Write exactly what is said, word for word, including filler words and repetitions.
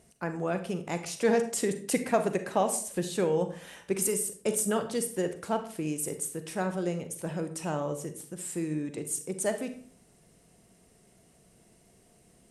I'm working extra to, to cover the costs for sure, because it's it's not just the club fees, it's the traveling, it's the hotels, it's the food, it's it's every